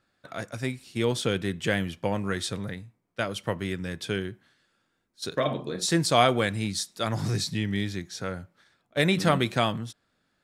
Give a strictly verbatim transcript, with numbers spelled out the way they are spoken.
I, I think he also did James Bond recently. That was probably in there too. So probably. Since I went, he's done all this new music. So anytime mm. he comes,